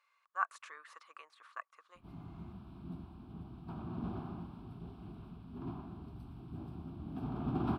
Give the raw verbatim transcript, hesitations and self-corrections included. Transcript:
That's true, said Higgins reflectively.